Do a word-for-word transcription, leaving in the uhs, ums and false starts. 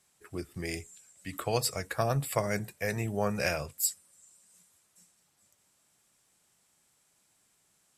with me because I can't find anyone else.